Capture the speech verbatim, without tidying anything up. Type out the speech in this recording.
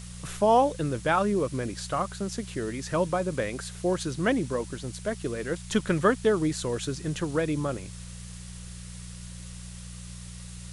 A fall in the value of many stocks and securities held by the banks forces many brokers and speculators to convert their resources into ready money.